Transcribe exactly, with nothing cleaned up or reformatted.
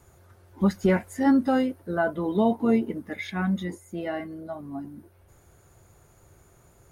Post jarcentoj la du lokoj interŝanĝis siajn nomojn.